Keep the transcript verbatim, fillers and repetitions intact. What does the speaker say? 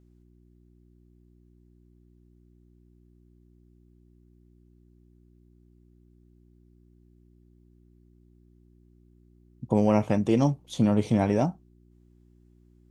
Como buen argentino, sin originalidad.